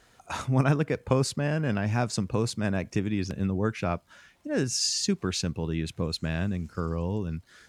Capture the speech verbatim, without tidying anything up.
when I look at Postman and I have some Postman activities in the workshop, you know, it's super simple to use Postman and curl and